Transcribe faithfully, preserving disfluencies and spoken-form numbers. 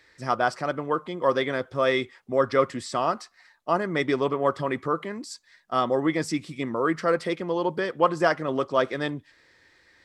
how that's kind of been working? Or are they going to play more Joe Toussaint on him, maybe a little bit more Tony Perkins? Um, or are we going to see Keegan Murray try to take him a little bit? What is that going to look like? And then